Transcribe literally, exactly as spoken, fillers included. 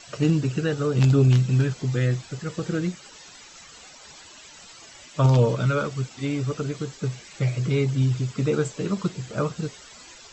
ترند كده اللي هو اندومي اندومي في كوبايات، فاكر الفترة دي؟ اه انا بقى كنت ايه الفترة دي، كنت في اعدادي في ابتدائي، بس تقريبا كنت في اواخر